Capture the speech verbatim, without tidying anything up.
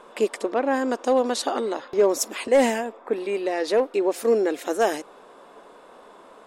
كي يكتب برا ما توا ما شاء الله اليوم سمح لها كل ليلة جو يوفروا لنا الفضاء.